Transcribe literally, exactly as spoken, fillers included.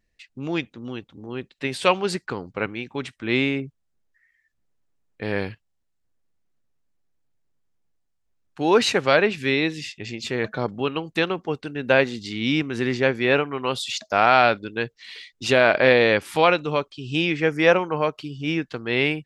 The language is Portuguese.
Muito, muito, muito. Tem só musicão. Pra mim, Coldplay. É. Poxa, várias vezes. A gente acabou não tendo a oportunidade de ir, mas eles já vieram no nosso estado, né? Já é, fora do Rock in Rio, já vieram no Rock in Rio também.